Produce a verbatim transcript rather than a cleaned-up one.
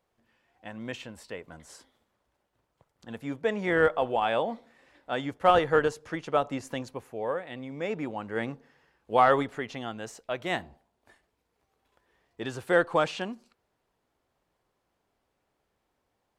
and mission statements. And if you've been here a while, uh, you've probably heard us preach about these things before, and you may be wondering, why are we preaching on this again? It is a fair question.